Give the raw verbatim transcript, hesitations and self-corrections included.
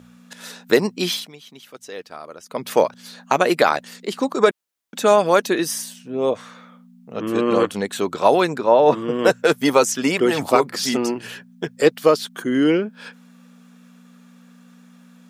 Wenn ich mich nicht verzählt habe, das kommt vor. Aber egal. Ich gucke über die Twitter. Heute ist, ja, das mm. wird heute nicht so grau in grau, mm. wie wir es lieben im Ruhrgebiet. Etwas kühl.